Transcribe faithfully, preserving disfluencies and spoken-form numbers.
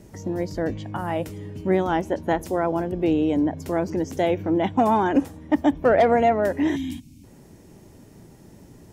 In research, I realized that that's where I wanted to be, and that's where I was going to stay from now on, forever and ever.